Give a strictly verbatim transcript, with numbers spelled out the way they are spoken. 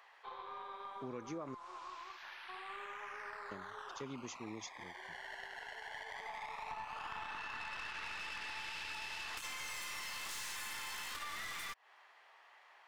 Urodziłam... Chcielibyśmy mieć trójkę.